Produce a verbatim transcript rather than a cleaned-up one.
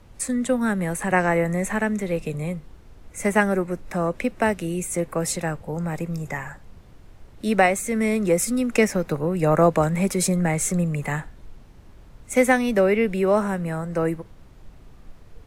순종하며 살아가려는 사람들에게는 세상으로부터 핍박이 있을 것이라고 말입니다. 이 말씀은 예수님께서도 여러 번 해주신 말씀입니다. 세상이 너희를 미워하면 너희